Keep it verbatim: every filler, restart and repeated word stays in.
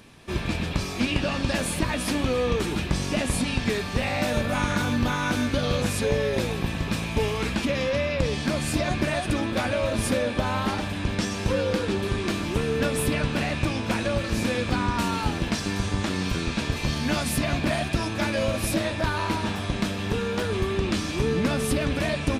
¿Y dónde está el sudor que sigue derramándose? Porque no siempre tu calor se va, no siempre tu calor se va, no siempre tu calor se va, no siempre tu